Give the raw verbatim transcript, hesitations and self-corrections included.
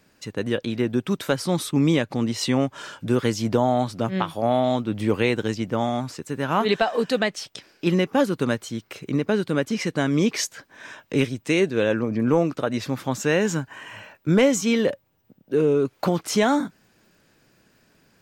C'est-à-dire, il est de toute façon soumis à condition de résidence d'un mmh. parent, de durée de résidence, et cetera. Il n'est pas automatique. Il n'est pas automatique. Il n'est pas automatique. C'est un mixte hérité de la, d'une longue tradition française, mais il euh, contient